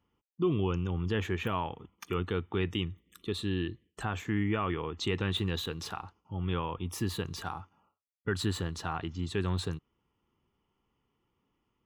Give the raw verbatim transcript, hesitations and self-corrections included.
论文我们在学校有一个规定，就是它需要有阶段性的审查，我们有一次审查、二次审查以及最终审查。